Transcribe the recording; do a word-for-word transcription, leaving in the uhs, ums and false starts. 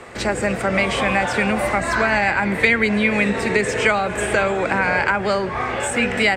Just information, as you know, François, I'm very new into this job, so uh, I will seek the